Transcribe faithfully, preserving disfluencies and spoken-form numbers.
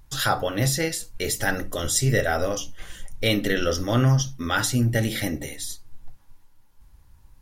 Los japoneses están considerados entre los monos más inteligentes.